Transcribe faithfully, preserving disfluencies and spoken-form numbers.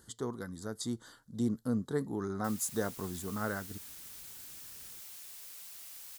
niște organizații din întregul lanț de aprovizionare agricolă.